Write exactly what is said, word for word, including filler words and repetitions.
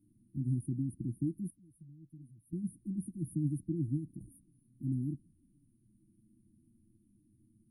Ele recebeu os prefeitos e assinou autorizações e licitações dos projetos. A maior